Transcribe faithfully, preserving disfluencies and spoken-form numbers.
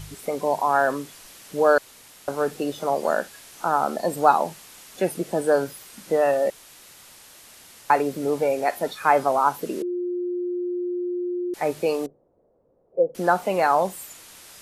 single arm work, of rotational work um, as well, just because of the body's moving at such high velocity. I think, if nothing else,